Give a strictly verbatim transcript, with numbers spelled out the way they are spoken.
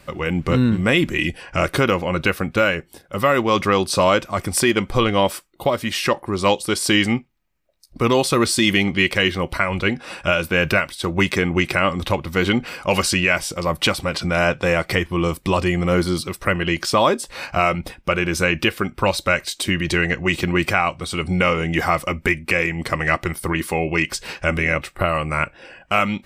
win, but mm. maybe uh, could have on a different day. A very well-drilled side. I can see them pulling off quite a few shock results this season, but also receiving the occasional pounding uh, as they adapt to week in, week out in the top division. Obviously, yes, as I've just mentioned there, they are capable of bloodying the noses of Premier League sides, um, but it is a different prospect to be doing it week in, week out, the sort of knowing you have a big game coming up in three, four weeks and being able to prepare on that. Um,